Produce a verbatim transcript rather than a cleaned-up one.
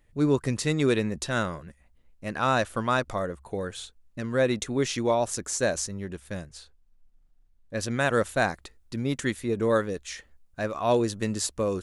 We will continue it in the town, and I, for my part, of course, am ready to wish you all success in your defense. As a matter of fact, Dmitri Fyodorovich, I have always been disposed